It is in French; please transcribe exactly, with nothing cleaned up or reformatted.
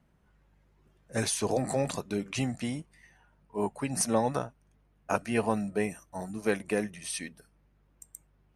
Elle se rencontre de Gympie au Queensland à Byron Bay en Nouvelle-Galles du Sud.